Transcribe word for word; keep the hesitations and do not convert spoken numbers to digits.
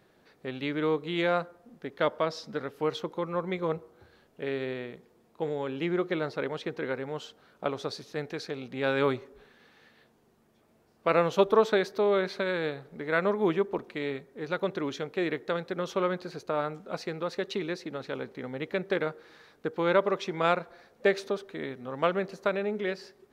El libro guía de capas de refuerzo con hormigón, eh, como el libro que lanzaremos y entregaremos a los asistentes el día de hoy. Para nosotros esto es eh, de gran orgullo porque es la contribución que directamente no solamente se está haciendo hacia Chile, sino hacia Latinoamérica entera, de poder aproximar textos que normalmente están en inglés